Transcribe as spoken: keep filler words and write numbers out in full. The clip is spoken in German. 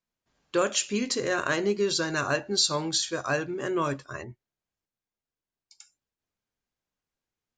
Dort spielte er einige seiner alten Songs für Alben erneut ein.